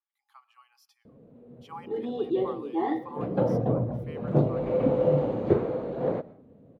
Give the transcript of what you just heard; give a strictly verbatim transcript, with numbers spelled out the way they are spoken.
You can come join us too. Join Pit Lane Parlay. Follow us on your favorite podcast.